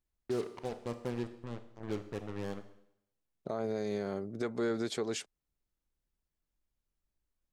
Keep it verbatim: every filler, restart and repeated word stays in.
Yok, komplasyon gibisinden hissediyorum kendimi yani. Aynen ya. Bir de bu evde çalış